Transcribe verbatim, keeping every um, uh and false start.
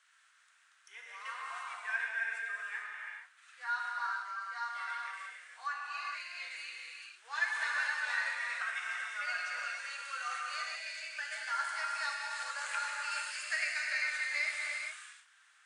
ये देखिए बहुत ही प्यारे प्यारे स्टोन है। क्या बात है, क्या बात है। और ये देखिए जी वन डबल बिल्कुल बिल्कुल। और ये देखिए जी मैंने लास्ट टाइम भी आपको बोला था कि ये किस तरह का कलेक्शन है।